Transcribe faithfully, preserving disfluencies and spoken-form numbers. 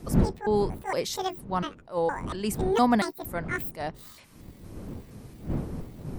People it should have won or at least nominated for an Oscar.